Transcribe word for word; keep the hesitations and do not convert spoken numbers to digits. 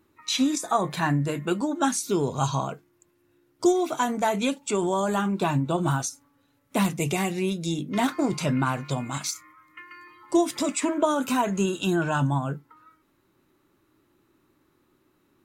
چیست آکنده بگو مصدوق حال. گفت اندر یک جوالم گندم است، در دگر ریگی نه قوت مردم است. گفت تو چون بار کردی این رمال؟